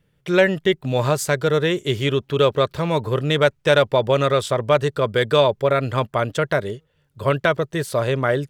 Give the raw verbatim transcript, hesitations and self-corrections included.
Atlantic ମହାସାଗରରେ ଏହି ଋତୁର ପ୍ରଥମ ଘୂର୍ଣ୍ଣିବାତ୍ୟାର ପବନର ସର୍ବାଧିକ ବେଗ ଅପରାହ୍ନ ପାଞ୍ଚଟାରେ ଘଣ୍ଟା ପ୍ରତି ଶହେ ମାଇଲ୍